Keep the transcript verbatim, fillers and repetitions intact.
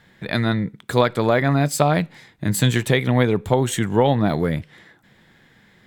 and then collect a leg on that side. And since you're taking away their post, you'd roll them that way.